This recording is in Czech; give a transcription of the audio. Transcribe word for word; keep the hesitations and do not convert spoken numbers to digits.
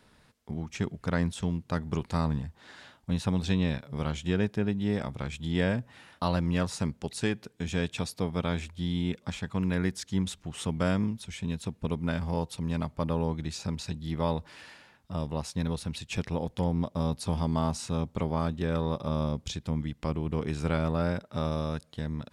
vůči Ukrajincům tak brutálně. Oni samozřejmě vraždili ty lidi a vraždí je, ale měl jsem pocit, že často vraždí až jako nelidským způsobem, což je něco podobného, co mě napadalo, když jsem se díval vlastně, nebo jsem si četl o tom, co Hamas prováděl při tom výpadu do Izraele těm